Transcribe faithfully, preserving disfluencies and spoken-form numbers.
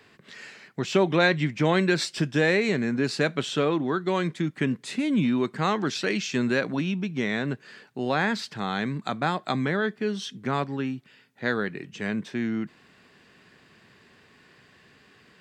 We're so glad you've joined us today, and in this episode, we're going to continue a conversation that we began last time about America's godly heritage. And to